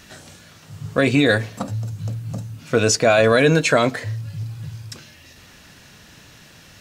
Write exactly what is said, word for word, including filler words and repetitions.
right here for this guy, right in the trunk.